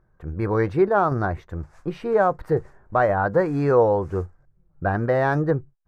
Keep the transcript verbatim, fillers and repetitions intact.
Bir boyacıyla anlaştım. İşi yaptı. Bayağı da iyi oldu. Ben beğendim.